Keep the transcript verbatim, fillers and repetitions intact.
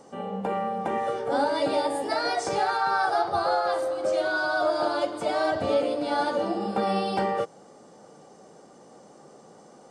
А я сначала поскучала, теперь не думаю.